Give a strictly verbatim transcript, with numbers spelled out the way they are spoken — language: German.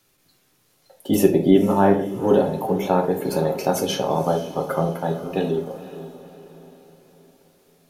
Diese Begebenheit wurde eine Grundlage für seine klassische Arbeit über Krankheiten der Leber.